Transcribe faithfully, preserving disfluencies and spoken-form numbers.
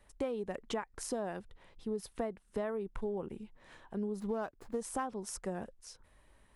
day that Jack served, he was fed very poorly, and was worked to the saddle skirts.